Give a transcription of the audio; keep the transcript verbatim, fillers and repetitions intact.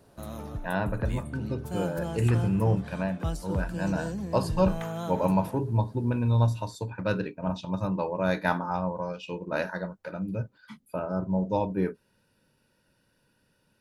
يعني انا بكلمك في نقطه آه، قله النوم كمان، هو يعني انا اسهر وابقى المفروض مطلوب مني ان انا اصحى الصبح بدري كمان، عشان مثلا لو ورايا جامعه ورايا شغل اي حاجه من الكلام ده، فالموضوع بيبقى